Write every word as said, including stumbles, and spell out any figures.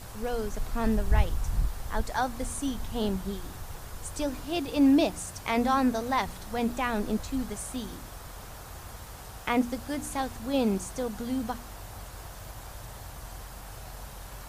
rose upon the right, out of the sea came he, still hid in mist, and on the left went down into the sea. And the good south wind still blew by